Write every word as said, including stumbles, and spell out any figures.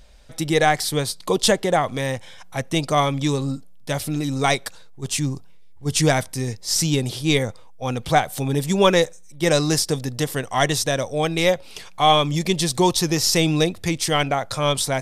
to get access, go check it out, man. I think um you'll definitely like what you what you have to see and hear on the platform. And if you want to get a list of the different artists that are on there, um you can just go to this same link, patreon dot com slash